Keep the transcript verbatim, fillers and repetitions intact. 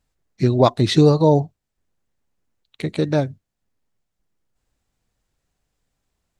Hiện hoặc ngày xưa hả cô? Cái cái đang